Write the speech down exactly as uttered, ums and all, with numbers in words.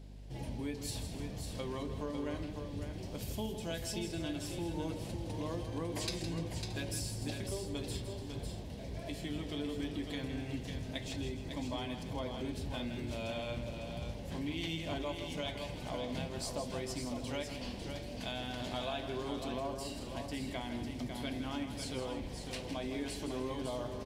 with a road program, a full track season and a full road, road, road season. That's difficult, but if you look a little bit, you can actually combine it quite good. And uh, for me, I love the track. I will never stop racing on the track. Uh, I like the road a lot. I think I'm, I'm twenty-nine, so my years for the road are